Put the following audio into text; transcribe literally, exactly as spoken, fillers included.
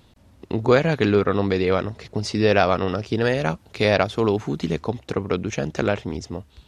Guerra che loro non vedevano, che consideravano una chimera che era solo futile e controproducente all'armismo.